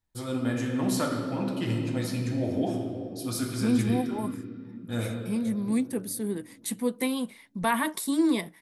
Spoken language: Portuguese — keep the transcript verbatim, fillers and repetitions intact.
O brasileiro médio ele não sabe o quanto que rende, mas rende um horror se você fizer Rende um direito. horror. É. Rende muito absurdo. Tipo, tem barraquinha